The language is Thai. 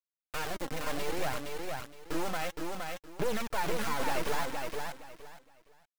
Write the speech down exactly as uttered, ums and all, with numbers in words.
อ่านหนังสือพิมพ์วันนี้หรือยังรู้ไหมรู้ไหมเรื่องน้ำตาเป็นข่าวใหญ่แล้ว